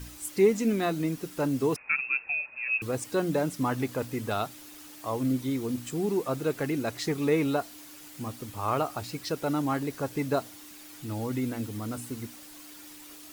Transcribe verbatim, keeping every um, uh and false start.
ಸ್ಟೇಜಿನ ಮ್ಯಾಲೆ ನಿಂತು ತನ್ನ ದೋಸ್ತ ವೆಸ್ಟರ್ನ್ ಡ್ಯಾನ್ಸ್ ಮಾಡ್ಲಿಕ್ಕತ್ತಿದ್ದ. ಅವನಿಗೆ ಒಂಚೂರು ಅದರ ಕಡೆ ಲಕ್ಷ್ಯ ಇರಲೇ ಇಲ್ಲ ಮತ್ತು ಭಾಳ ಅಶಿಕ್ಷತನ ಮಾಡ್ಲಿಕ್ಕತ್ತಿದ್ದ. ನೋಡಿ ನಂಗೆ ಮನಸ್ಸಿಗೆ